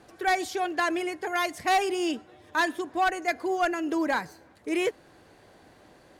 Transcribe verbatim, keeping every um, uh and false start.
Administration that militarized Haiti and supported the coup in Honduras. It is